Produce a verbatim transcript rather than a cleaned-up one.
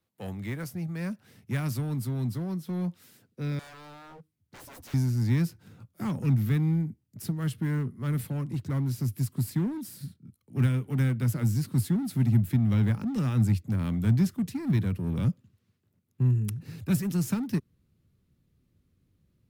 Warum geht das nicht mehr? Ja, so und so und so und so. Äh, dieses und jenes. Ja, und wenn zum Beispiel meine Frau und ich glauben, dass das Diskussions- oder, oder das als diskussionswürdig empfinden, weil wir andere Ansichten haben, dann diskutieren wir darüber. Mhm. Das Interessante